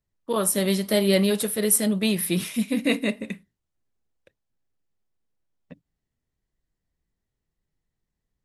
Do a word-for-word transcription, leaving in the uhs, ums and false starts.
Pô, você é vegetariana e eu te oferecendo bife.